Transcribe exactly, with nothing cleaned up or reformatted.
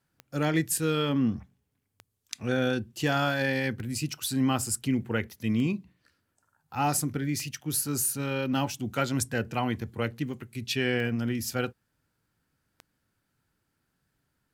Ралица, тя е преди всичко се занимава с кинопроектите ни. Аз съм преди всичко с, наобщо да кажем, с театралните проекти, въпреки че, нали, сферата